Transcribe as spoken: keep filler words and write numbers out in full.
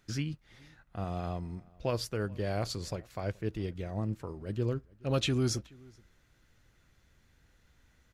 crazy. Um, plus their gas is like five fifty a gallon for regular. How much you lose it?